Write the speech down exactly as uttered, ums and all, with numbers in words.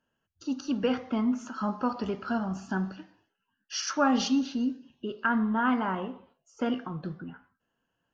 Kiki Bertens remporte l'épreuve en simple, Choi Ji-hee et An Na-lae celle en double.